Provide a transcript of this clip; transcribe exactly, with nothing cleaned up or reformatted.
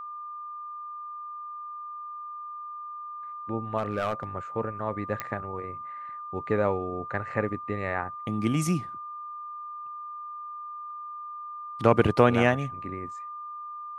بوب مارلي، اه كان مشهور ان هو بيدخن و... وكده، وكان خارب الدنيا يعني. انجليزي؟ ده بريطاني لا مش يعني؟ انجليزي.